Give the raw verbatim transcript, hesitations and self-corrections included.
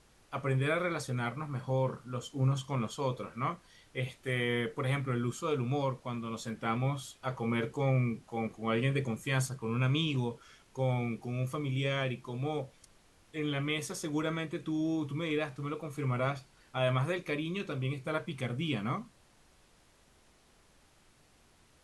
aprender a relacionarnos mejor los unos con los otros, ¿no? Este, por ejemplo, el uso del humor cuando nos sentamos a comer con, con, con alguien de confianza, con un amigo, con, con un familiar y cómo en la mesa seguramente tú, tú me dirás, tú me lo confirmarás. Además del cariño, también está la picardía, ¿no?